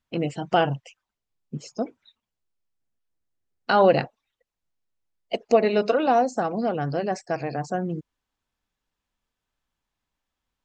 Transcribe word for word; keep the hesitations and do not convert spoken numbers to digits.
en esa parte. ¿Listo? Ahora, eh, por el otro lado, estábamos hablando de las carreras administrativas.